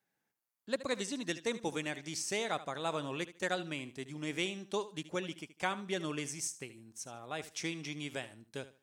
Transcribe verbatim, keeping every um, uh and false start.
Le previsioni del tempo venerdì sera parlavano letteralmente di un evento di quelli che cambiano l'esistenza, life-changing event.